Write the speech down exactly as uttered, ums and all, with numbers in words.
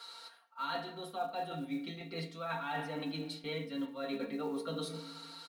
आज दोस्तों आपका जो वीकली टेस्ट हुआ है आज यानी कि छह जनवरी का, ठीक है, उसका दोस्तों